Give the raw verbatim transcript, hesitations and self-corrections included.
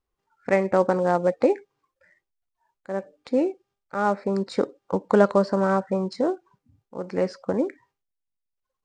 front open కాబట్టి correct half inch ఉక్కుల కోసం half inch వదిలేసుకొని